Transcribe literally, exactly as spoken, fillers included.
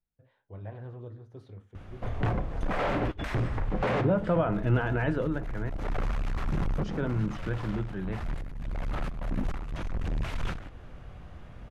ولا هل هتفضل تصرف في الفلوس لا طبعا، انا انا عايز اقول لك كمان مشكله من مشكلات اللوتري اللي هي